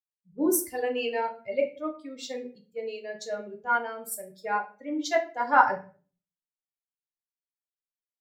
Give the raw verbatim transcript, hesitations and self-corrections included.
भूस्खलनेन electrocution इत्यनेन च मृतानां संख्या त्रिंशत्तः